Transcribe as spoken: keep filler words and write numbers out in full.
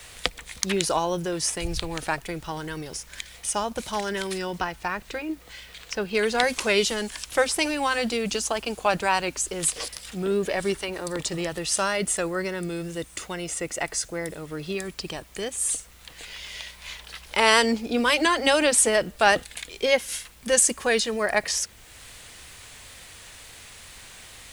use all of those things when we're factoring polynomials. Solve the polynomial by factoring. So here's our equation. First thing we want to do, just like in quadratics, is move everything over to the other side. So we're going to move the twenty-six x squared over here to get this. And you might not notice it, but if this equation were x